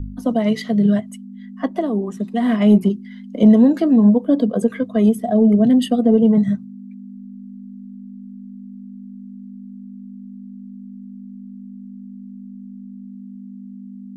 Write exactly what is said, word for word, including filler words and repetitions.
صعب أعيشها دلوقتي حتى لو شكلها عادي، لأن ممكن من بكرة تبقى ذكرى كويسة قوي وأنا مش واخدة بالي منها.